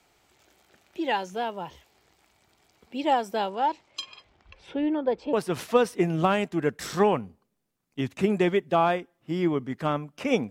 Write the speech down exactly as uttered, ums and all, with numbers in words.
Biraz daha var. Biraz daha var. Suyunu da çek. He was the first in line to the throne. If King David died, he would become king.